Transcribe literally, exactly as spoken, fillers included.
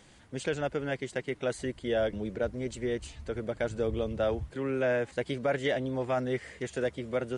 Myślę, że na pewno jakieś takie klasyki jak Mój brat niedźwiedź, to chyba każdy oglądał. Król Lew, takich bardziej animowanych, jeszcze takich bardzo